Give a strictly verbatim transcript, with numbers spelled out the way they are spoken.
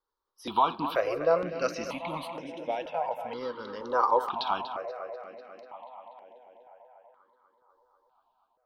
Sie wollten verhindern, dass die Siedlungsgebiet weiter auf mehrere Länder aufgeteilt wird.